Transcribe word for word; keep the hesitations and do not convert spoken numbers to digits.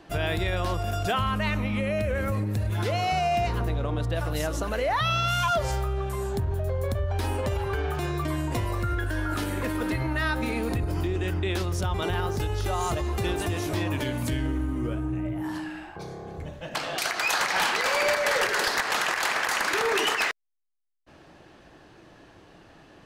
For you, darling, you. Yeah, I think I'd almost definitely have somebody else. If I didn't have you, do do do do, someone else would surely do do do do do do.